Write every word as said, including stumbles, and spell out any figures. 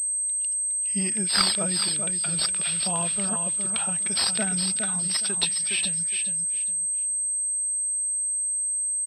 He is cited as the father of the Pakistani Constitution.